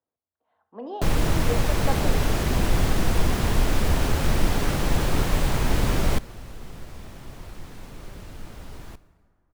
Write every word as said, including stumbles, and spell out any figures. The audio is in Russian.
Мне